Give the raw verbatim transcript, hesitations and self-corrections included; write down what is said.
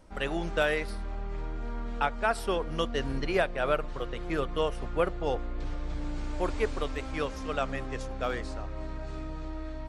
La pregunta es, ¿acaso no tendría que haber protegido todo su cuerpo? ¿Por qué protegió solamente su cabeza?